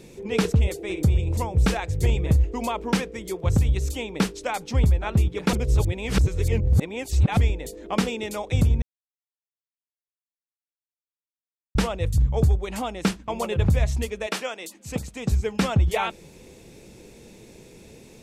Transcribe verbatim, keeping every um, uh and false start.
Niggas can't fade me, chrome socks beaming. Through my peripheral, I see you scheming. Stop dreaming, I leave your butt so many emphasis again. I mean, I mean it. I'm leaning on any run it over with hundreds. I'm one of the best niggas that done it. Six digits and running, y'all.